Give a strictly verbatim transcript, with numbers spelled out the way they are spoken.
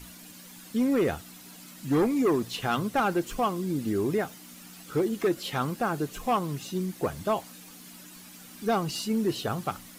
因为啊，拥有强大的创意流量和一个强大的创新管道，让新的想法